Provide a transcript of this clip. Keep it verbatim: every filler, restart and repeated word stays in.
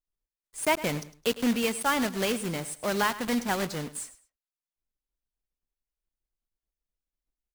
Second, it can be a sign of laziness or lack of intelligence.